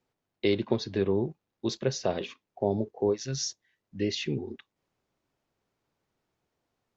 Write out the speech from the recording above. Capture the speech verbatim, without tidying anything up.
Ele considerou os presságios como coisas deste mundo.